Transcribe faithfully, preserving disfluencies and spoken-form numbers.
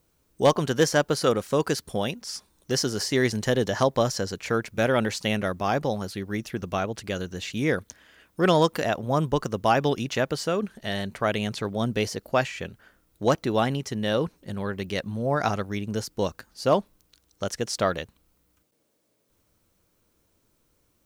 Welcome to this episode of Focus Points. This is a series intended to help us as a church better understand our Bible as we read through the Bible together this year. We're going to look at one book of the Bible each episode and try to answer one basic question. What do I need to know in order to get more out of reading this book? So, let's get started.